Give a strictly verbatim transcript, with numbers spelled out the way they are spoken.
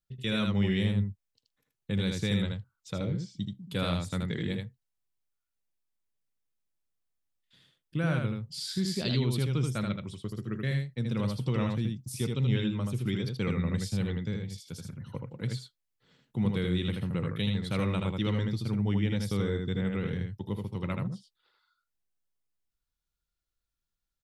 y queda muy bien en la escena, ¿sabes? Y queda bastante bien. Claro, sí, sí, hay un cierto estándar, por supuesto. Creo que entre más fotogramas hay cierto nivel más de fluidez, pero no necesariamente necesitas ser mejor por eso. Como te di el ejemplo de Arcane, usaron narrativamente, usaron muy bien esto de tener eh, pocos fotogramas.